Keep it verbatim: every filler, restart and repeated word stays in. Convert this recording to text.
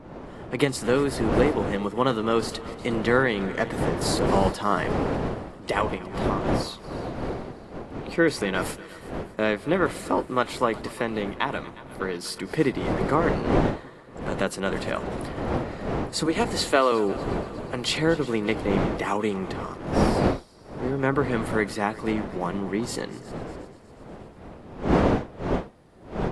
against those who label him with one of the most enduring epithets of all time, Doubting Thomas. Curiously enough, I've never felt much like defending Adam for his stupidity in the garden, but that's another tale. So we have this fellow uncharitably nicknamed Doubting Thomas. We remember him for exactly one reason.